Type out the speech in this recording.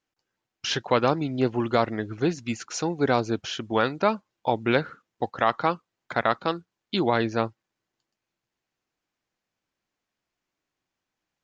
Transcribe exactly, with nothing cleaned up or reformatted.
Przykładami niewulgarnych wyzwisk są wyrazy przybłęda, oblech, pokraka, karakan i łajza.